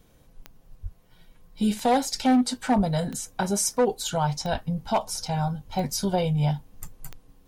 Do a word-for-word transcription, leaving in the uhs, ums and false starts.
He first came to prominence as a sportswriter in Pottstown, Pennsylvania.